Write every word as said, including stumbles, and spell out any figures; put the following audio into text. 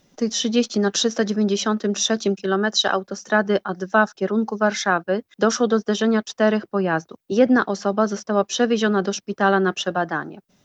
T trzydzieści na trzysta dziewięćdziesiątym trzecim kilometrze autostrady A dwa w kierunku Warszawy doszło do zderzenia czterech pojazdów. Jedna osoba została przewieziona do szpitala na przebadanie.